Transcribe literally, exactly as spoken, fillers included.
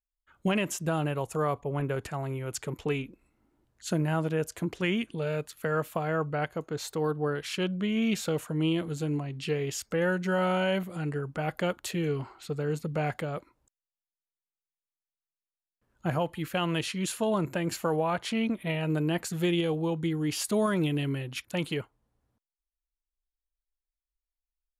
When it's done, it'll throw up a window telling you it's complete. So now that it's complete, let's verify our backup is stored where it should be. So for me, it was in my J spare drive under backup two. So there's the backup. I hope you found this useful, and thanks for watching. And the next video will be restoring an image. Thank you.